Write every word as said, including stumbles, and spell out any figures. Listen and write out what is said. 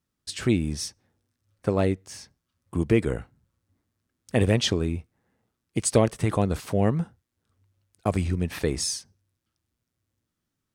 trees, the light grew bigger. And eventually, it started to take on the form of a human face.